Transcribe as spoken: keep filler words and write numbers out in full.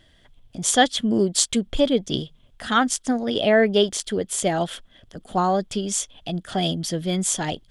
In such moods, stupidity constantly arrogates to itself the qualities and claims of insight,